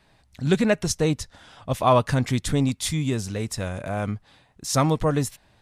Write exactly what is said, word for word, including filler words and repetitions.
Looking at the state of our country twenty-two years later, um, some will probably